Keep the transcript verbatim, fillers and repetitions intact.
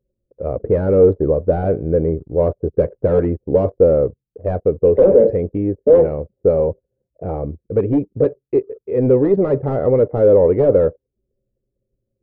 uh, pianos. He loved that, and then he lost his dexterity, lost uh, half of both okay. his pinkies. Yeah. You know, so. Um, but he, but it, and the reason I tie, I want to tie that all together.